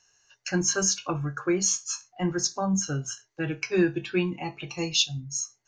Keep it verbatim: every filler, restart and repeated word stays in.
consist of requests and responses that occur between applications.